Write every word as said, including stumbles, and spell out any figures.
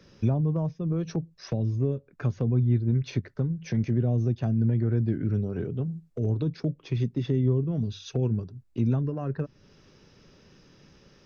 İrlanda'da aslında böyle çok fazla kasaba girdim çıktım. Çünkü biraz da kendime göre de ürün arıyordum. Orada çok çeşitli şey gördüm ama sormadım. İrlandalı arkadaş